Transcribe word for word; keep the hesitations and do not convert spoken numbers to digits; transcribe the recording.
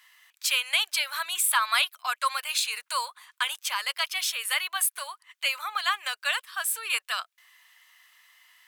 चेन्नईत जेव्हा मी सामायिक ऑटोमध्ये शिरतो आणि चालकाच्या शेजारी बसतो तेव्हा मला नकळत हसू येतं.